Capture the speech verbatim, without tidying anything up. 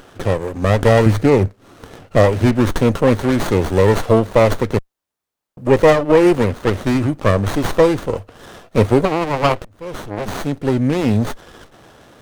cover. My God, he's good. Uh, Hebrews ten twenty-three says, let us hold fast the confession without wavering, for he who promises faithful. If we're going to have confession, that simply means